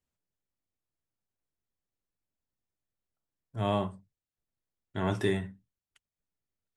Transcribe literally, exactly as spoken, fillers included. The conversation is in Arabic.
اه، عملت ايه؟